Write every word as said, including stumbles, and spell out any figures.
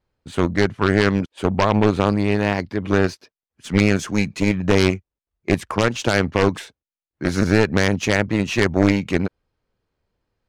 So good for him. So Bombo's on the inactive list. It's me and Sweet Tea today. It's crunch time, folks. This is it, man. Championship week. And